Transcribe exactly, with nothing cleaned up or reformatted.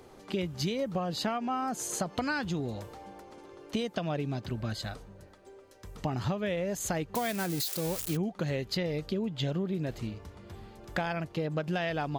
કે જે ભાષામાં સપના જુઓ તે તમારી માતૃભાષા. પણ હવે સાયકો એનાલિસ્ટો એવું કહે છે કે એવું જરૂરી નથી, કારણ કે બદલાયેલા